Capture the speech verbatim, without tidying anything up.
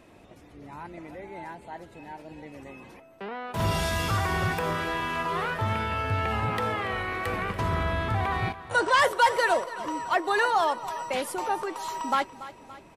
यहाँ नहीं मिलेगी, यहाँ सारी चुनार बंदी मिलेंगी। बकवास बंद करो और बोलो पैसों का कुछ बात।